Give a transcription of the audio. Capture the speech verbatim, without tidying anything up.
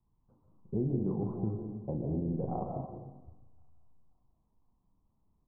Eén in de ochtend en één in de avond.